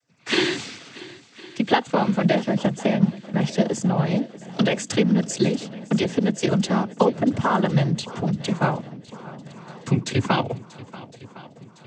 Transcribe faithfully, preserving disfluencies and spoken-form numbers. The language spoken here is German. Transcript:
Die Plattform, von der ich euch erzählen möchte, ist neu und extrem nützlich und ihr findet sie unter open parliament punkt t v.